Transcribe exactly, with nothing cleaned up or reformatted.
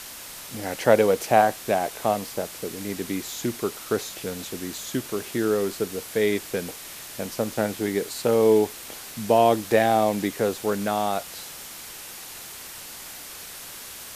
you know, try to attack that concept that we need to be super Christians or these superheroes of the faith, and and sometimes we get so bogged down because we're not